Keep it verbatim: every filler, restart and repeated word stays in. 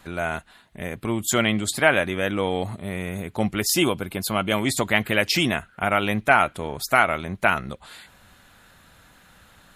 la eh, produzione industriale a livello eh, complessivo, perché insomma abbiamo visto che anche la Cina ha rallentato, sta rallentando.